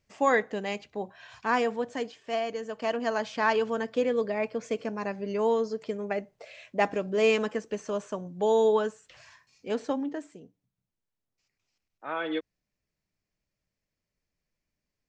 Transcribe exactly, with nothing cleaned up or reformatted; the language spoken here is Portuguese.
conforto, né? Tipo, ah, eu vou sair de férias, eu quero relaxar, e eu vou naquele lugar que eu sei que é maravilhoso, que não vai dar problema, que as pessoas são boas. Eu sou muito assim. Ah, eu